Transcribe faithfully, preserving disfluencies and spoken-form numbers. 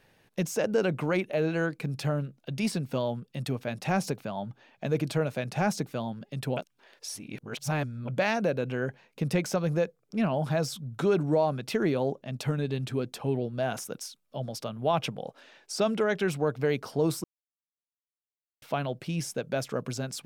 It's said that a great editor can turn a decent film into a fantastic film, and they can turn a fantastic film into a see. A bad editor can take something that, you know, has good raw material and turn it into a total mess that's almost unwatchable. Some directors work very closely with the final piece that best represents